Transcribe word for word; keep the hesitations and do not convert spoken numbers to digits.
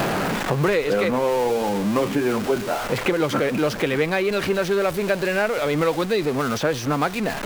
Hombre, es Pero que no, no se dieron cuenta. Es que los, que los que le ven ahí en el gimnasio de la finca entrenar, a mí me lo cuentan y dicen, bueno, no sabes, es una máquina.